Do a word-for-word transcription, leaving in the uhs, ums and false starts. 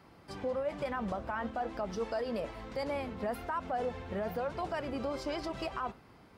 ચોરોએ તેના મકાન પર કબજો કરીને તેને રસ્તા પર રઝળતો કરી દીધો છે। જો કે આ